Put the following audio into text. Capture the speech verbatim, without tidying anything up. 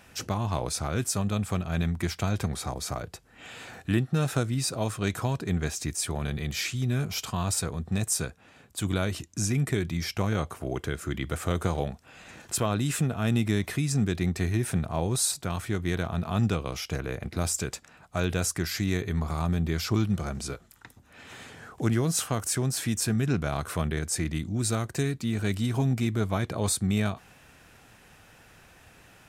Sparhaushalt, sondern von einem Gestaltungshaushalt. Lindner verwies auf Rekordinvestitionen in Schiene, Straße und Netze. Zugleich sinke die Steuerquote für die Bevölkerung. Zwar liefen einige krisenbedingte Hilfen aus, dafür werde an anderer Stelle entlastet. All das geschehe im Rahmen der Schuldenbremse. Unionsfraktionsvize Middelberg von der C D U sagte, die Regierung gebe weitaus mehr